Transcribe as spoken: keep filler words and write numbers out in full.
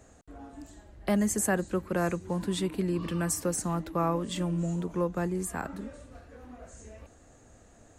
É necessário procurar o ponto de equilíbrio na situação atual de um mundo globalizado.